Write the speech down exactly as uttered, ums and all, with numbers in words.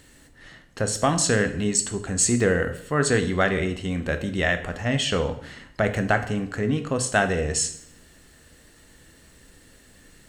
The sponsor needs to consider further evaluating the D D I potential by conducting clinical studies.